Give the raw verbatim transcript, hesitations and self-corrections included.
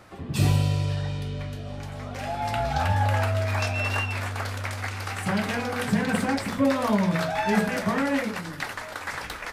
Sign down on the tenor saxophone is Nick Burning.